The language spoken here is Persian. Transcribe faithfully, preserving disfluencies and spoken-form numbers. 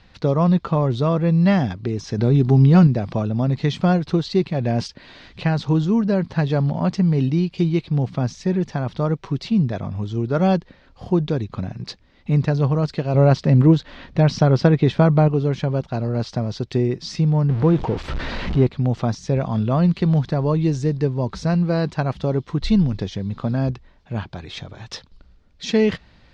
طرفداران کارزار نه به صدای بومیان در پارلمان کشور توصیه کرده است که از حضور در تجمعات ملی که یک مفسر طرفدار پوتین در آن حضور دارد خودداری کنند. این تظاهرات که قرار است امروز در سراسر کشور برگزار شود قرار است توسط سیمون بویکوف، یک مفسر آنلاین که محتوای ضد واکسن و طرفدار پوتین منتشر می کند، رهبری شود. شیخ